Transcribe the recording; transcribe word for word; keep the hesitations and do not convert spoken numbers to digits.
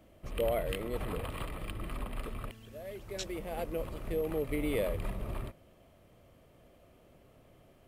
Inspiring, isn't it? Today's going to be hard not to film or video.